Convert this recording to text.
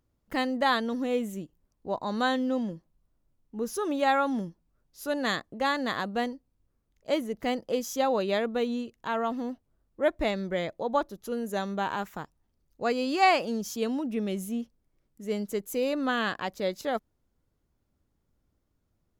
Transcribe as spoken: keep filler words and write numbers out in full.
kan daa no ho adi wɔ ɔman no mu. Bosom yara mu so na Ghana aban edi kan ahyia wɔ yareba yi ara ho repɛ mbrɛ wɔbɛtoto ndzɛmba afa. Wɔyɛyɛɛ nhyiamu dwumadzi dze ntetee maa akyerɛkyerɛfo